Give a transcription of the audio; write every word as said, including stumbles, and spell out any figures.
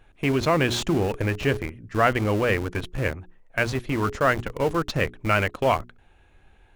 He was on his stool in a jiffy, driving away with his pen, as if he were trying to overtake nine o'clock.